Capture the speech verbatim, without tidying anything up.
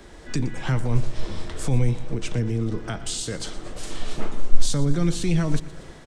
didn't have one for me, which made me a little upset. So we're going to see how this